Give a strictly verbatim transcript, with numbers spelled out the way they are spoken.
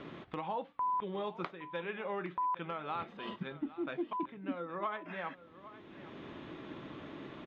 for the whole f***ing world to see. If they didn't already f***ing know last season, they f***ing know right now.